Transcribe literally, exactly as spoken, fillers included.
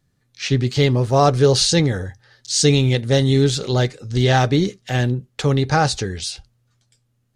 She became a vaudeville singer, singing at venues like The Abbey and Tony Pastor's.